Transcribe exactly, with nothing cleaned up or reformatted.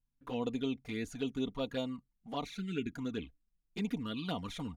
കോടതികൾ കേസുകൾ തീർപ്പാക്കാൻ വർഷങ്ങളെടുക്കുന്നതിൽ എനിക്ക് നല്ല അമർഷമുണ്ട്.